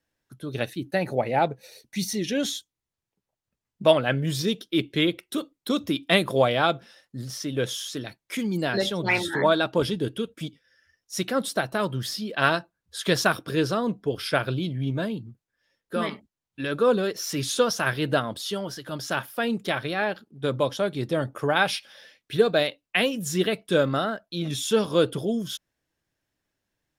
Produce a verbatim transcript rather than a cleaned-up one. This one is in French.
La photographie est incroyable. Puis c'est juste, bon, la musique épique, tout, tout est incroyable. C'est, le, c'est la culmination de l'histoire, l'apogée de tout. Puis c'est quand tu t'attardes aussi à ce que ça représente pour Charlie lui-même. Comme ouais. le gars, là, c'est ça sa rédemption. C'est comme sa fin de carrière de boxeur qui était un crash. Puis là, ben, indirectement, il se retrouve